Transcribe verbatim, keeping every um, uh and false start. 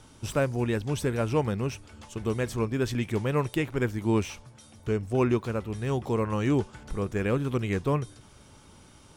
σωστά εμβολιασμούς σε εργαζόμενους στον τομέα της φροντίδας ηλικιωμένων και εκπαιδευτικούς. Το εμβόλιο κατά του νέου κορονοϊού, προτεραιότητα των ηγετών,